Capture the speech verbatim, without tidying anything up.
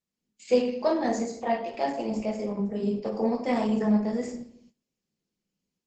Sé que cuando haces prácticas tienes que hacer un proyecto. ¿Cómo te ha ido? ¿No te haces